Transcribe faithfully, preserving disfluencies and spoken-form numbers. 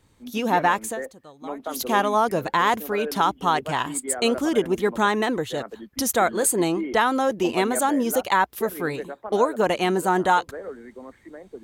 You have access to the largest catalog of ad-free top podcasts included with your Prime membership. To start listening, download the Amazon Music app for free or go to amazon dot com.